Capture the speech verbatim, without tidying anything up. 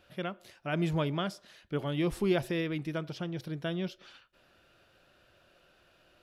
Ahora mismo hay más, pero cuando yo fui hace veintitantos años, treinta años,